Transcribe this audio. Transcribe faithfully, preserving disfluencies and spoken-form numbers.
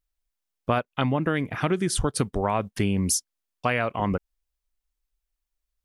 But I'm wondering, how do these sorts of broad themes play out on the